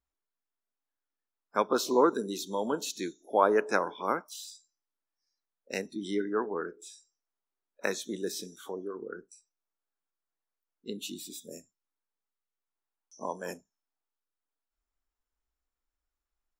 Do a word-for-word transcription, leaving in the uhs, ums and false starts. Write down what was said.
Help us, Lord, in these moments to quiet our hearts and to hear your word as we listen for your word. In Jesus' name. Amen.